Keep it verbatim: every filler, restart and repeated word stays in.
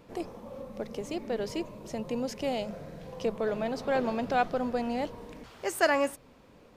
Porque sí, pero sí, sentimos que, que por lo menos por el momento va por un buen nivel. Estarán